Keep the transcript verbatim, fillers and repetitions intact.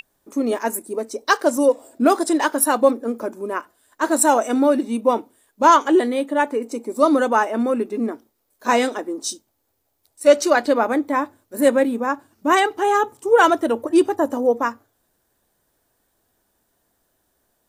tuniyar arziki bace. Aka zo lokacin da aka sa bom ɗin Kaduna, aka sa wa 'yan maulidi bom, bawan Allah ne ya kira ta yace ki zo mu raba 'yan maulidin nan kayan abinci. Sai cewa ta babanta ba zai bari ba, bayan fa ya tura mata da kuɗi fa ta taho fa.